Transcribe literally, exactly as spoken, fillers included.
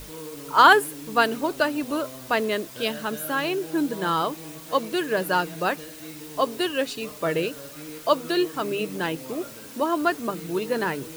آز ونہو تۄہہِ بہٕ پننٮ۪ن کینٛہہ ہمساین ہُنٛد ناو عبدالرزاق بٹ، عبدالرشید پڑے، عبدالحمید نایکوٗ، محمد مقبوٗل گنایی۔